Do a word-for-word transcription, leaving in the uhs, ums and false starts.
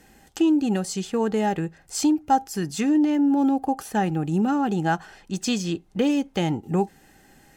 金利の指標である新発じゅうねんもの国債の利回りが一時 ゼロてんろく